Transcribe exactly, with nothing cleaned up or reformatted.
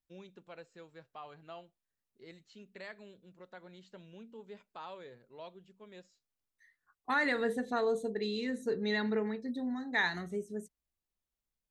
muito para ser overpower, não. Ele te entrega um, um protagonista muito overpower logo de começo. Olha, você falou sobre isso, me lembrou muito de um mangá. Não sei se você